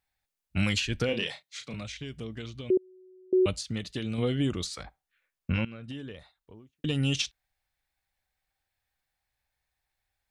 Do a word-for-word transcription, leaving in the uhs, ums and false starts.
Мы считали, что нашли долгожданный от смертельного вируса, но на деле получили нечто